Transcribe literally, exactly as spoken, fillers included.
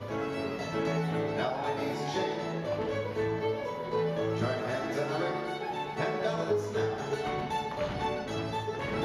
Now my knees are shaking. Join hands and I lick and balance now.